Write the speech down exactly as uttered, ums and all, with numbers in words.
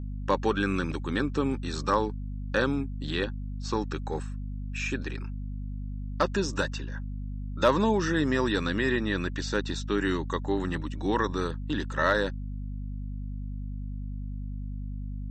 По подлинным документам издал М Е Салтыков-Щедрин. От издателя. Давно уже имел я намерение написать историю какого-нибудь города или края,